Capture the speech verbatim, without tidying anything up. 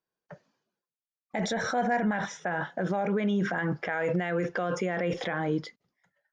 Edrychodd ar Martha, y forwyn ifanc a oedd newydd godi ar ei thraed.